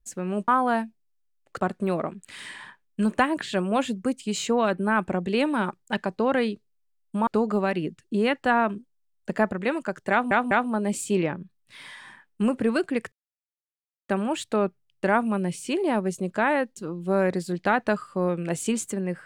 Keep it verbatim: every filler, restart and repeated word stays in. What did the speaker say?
своему мало к партнеру. Но также может быть еще одна проблема, о которой мало кто говорит. И это такая проблема, как травма, травма насилия. Мы привыкли к тому, что травма насилия возникает в результатах насильственных